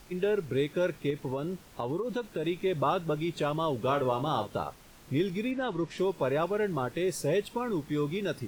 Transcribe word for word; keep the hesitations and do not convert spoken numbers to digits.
Cylinder breaker cap one અવરોધક તરીકે બાગ બગીચામાં ઉગાડવામાં આવતા નીલગિરીના વૃક્ષો પર્યાવરણ માટે સહેજ પણ ઉપયોગી નથી.